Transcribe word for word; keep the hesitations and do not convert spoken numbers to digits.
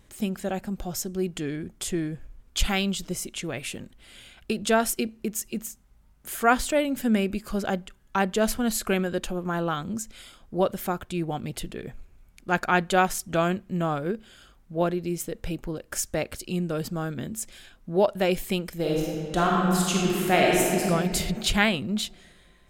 think that I can possibly do to change the situation. It just, it, it's it's frustrating for me because I, I just want to scream at the top of my lungs, what the fuck do you want me to do? Like, I just don't know what it is that people expect in those moments, what they think their dumb, stupid face is going to change